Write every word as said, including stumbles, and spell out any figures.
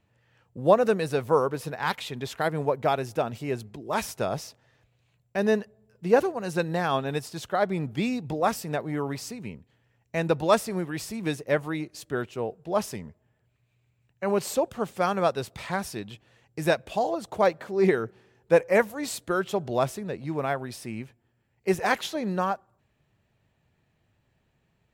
One of them is a verb. It's an action describing what God has done. He has blessed us. And then the other one is a noun, and it's describing the blessing that we are receiving. And the blessing we receive is every spiritual blessing. And what's so profound about this passage is that Paul is quite clear that every spiritual blessing that you and I receive is actually not